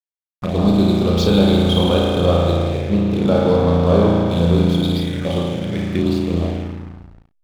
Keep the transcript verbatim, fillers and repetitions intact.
aga muidugi tuleb sellega olla ettevaatlik, et mitte üle koormata aju, mille võimsusest kasutab efektiivselt üle.